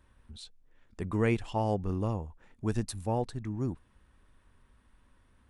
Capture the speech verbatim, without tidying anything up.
The great hall below, with its vaulted roof,